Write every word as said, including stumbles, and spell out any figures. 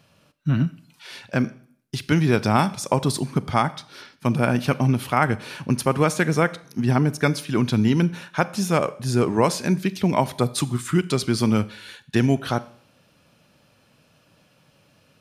Mhm. Ähm, ich bin wieder da, das Auto ist umgeparkt, von daher, ich habe noch eine Frage. Und zwar, du hast ja gesagt, wir haben jetzt ganz viele Unternehmen. Hat dieser, diese R O S-Entwicklung auch dazu geführt, dass wir so eine Demokratie